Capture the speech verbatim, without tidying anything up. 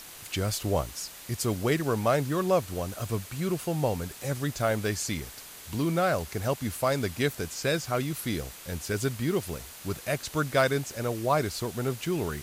just once. It's a way to remind your loved one of a beautiful moment every time they see it. Blue Nile can help you find the gift that says how you feel and says it beautifully. With expert guidance and a wide assortment of jewelry,